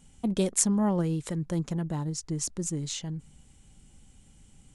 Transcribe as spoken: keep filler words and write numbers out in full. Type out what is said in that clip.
I'd get some relief in thinking about his disposition.